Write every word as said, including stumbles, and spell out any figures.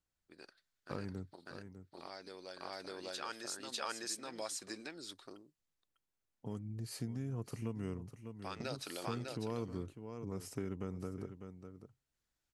Bir de hani Aynen, hani aynen. aile olayları Aile falan. Hiç olayları falan. annesinden Hiç bahsedildi annesinden mi bahsedildi Zuko'nun? mi Zuko'nun? Annesini Annesini hatırlamıyorum. hatırlamıyorum Ben de ama hatırlamıyorum. Ben de sanki hatırlamıyorum. vardı. Sanki vardı. Last Airbend'lerde. Last Airbend'lerde.